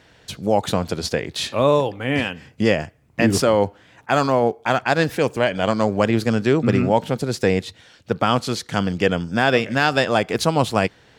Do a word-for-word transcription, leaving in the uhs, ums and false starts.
walks onto the stage. Oh, man. Yeah. And Beautiful. so I don't know. I, I didn't feel threatened. I don't know what he was going to do, but mm-hmm. he walks onto the stage. The bouncers come and get him. Now they, okay. now they like, it's almost like